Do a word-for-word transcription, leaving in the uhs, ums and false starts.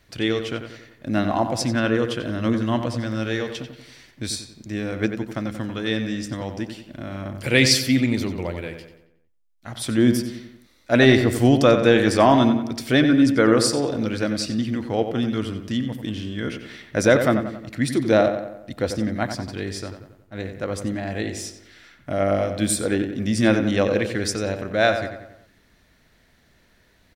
het regeltje, en dan een aanpassing van een regeltje, en dan nog eens een aanpassing van een regeltje. Dus die wetboek van de Formule één die is nogal dik. Uh, Racefeeling is ook belangrijk. Absoluut. Allee, je voelt dat ergens aan. En het vreemde is bij Russell, en er is hij misschien niet genoeg geholpen in door zijn team of ingenieur. Hij zei ook van, ik wist ook dat ik was niet met Max aan het racen. Allee, dat was niet mijn race. Uh, dus allee, in die zin had het niet heel erg geweest dat hij voorbij had.